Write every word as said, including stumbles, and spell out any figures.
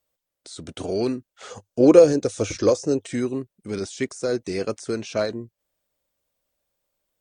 zu bedrohen oder hinter verschlossenen Türen über das Schicksal derer zu entscheiden?